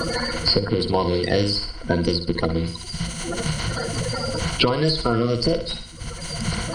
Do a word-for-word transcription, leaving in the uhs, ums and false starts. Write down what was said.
Thicker model is and is becoming. Join us for another tip.